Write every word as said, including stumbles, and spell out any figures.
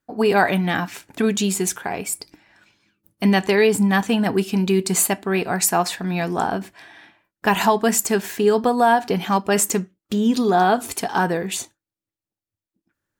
we are enough through Jesus Christ, and that there is nothing that we can do to separate ourselves from your love. God, help us to feel beloved and help us to be love to others.